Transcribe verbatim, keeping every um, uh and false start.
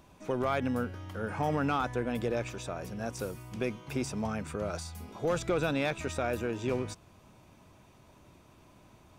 If we're riding them or, or home or not, they're going to get exercise, and that's a big peace of mind for us. Horse goes on the exerciser, as you'll